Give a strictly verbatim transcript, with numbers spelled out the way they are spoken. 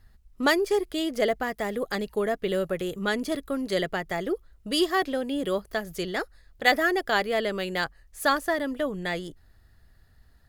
Manjhar K జలపాతాలు అని కూడా పిలువబడే మంఝర్ కుండ్ జలపాతాలు బీహార్లోని రోహ్తాస్ జిల్లా ప్రధాన కార్యాలయమైన సాసారాంలో ఉన్నాయి.